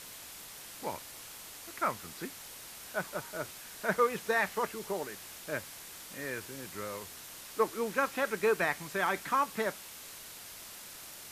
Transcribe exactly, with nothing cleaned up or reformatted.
What? Accountancy? Oh, is that what you call it? Uh, yes, very droll. Look, you'll just have to go back and say I can't pay...